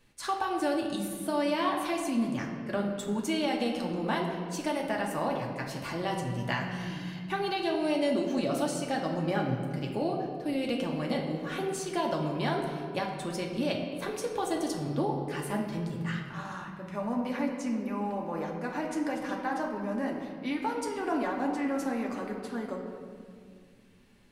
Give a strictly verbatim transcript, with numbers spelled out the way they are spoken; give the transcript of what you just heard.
처방전이 있어야 살 수 있는 약, 그런 조제약의 경우만 시간에 따라서 약값이 달라집니다. 평일의 경우에는 오후 여섯 시가 넘으면, 그리고 토요일의 경우에는 오후 한 시가 넘으면 약 조제비의 삼십 퍼센트 정도 가산됩니다. 아, 그러니까 병원비 할증료, 뭐 약값 할증까지 다 따져보면은 일반 진료랑 야간 진료 사이의 가격 차이가